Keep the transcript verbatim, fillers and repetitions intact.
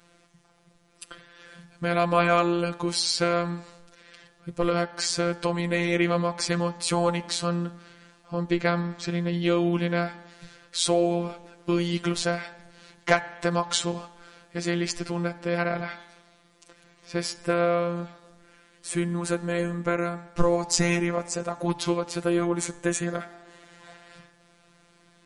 me elame ajal, kus võib-olla üheks domineerivamaks emotsiooniks on, on pigem selline jõuline soov õigluse, kättemaksu ja selliste tunnete järele. Sest äh, sündmused meie ümber provotseerivad seda, kutsuvad seda jõuliselt esile.